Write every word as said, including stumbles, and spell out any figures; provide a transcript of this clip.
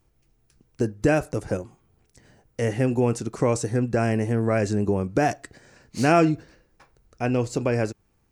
the death of him and him going to the cross and him dying and him rising and going back. Now you, I know somebody has